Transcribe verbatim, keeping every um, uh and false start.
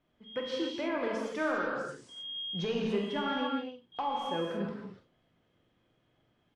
but she barely stirs. James and Johnny also complete.